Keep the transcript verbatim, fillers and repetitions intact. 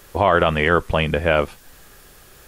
hard on the airplane to have